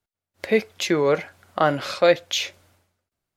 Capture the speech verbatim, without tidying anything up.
Pictiúr an choit